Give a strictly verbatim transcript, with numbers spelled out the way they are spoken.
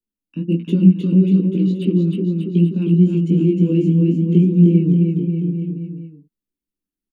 Avec John Torrey et Stewart, il part visiter l'île voisine d'Eiléo.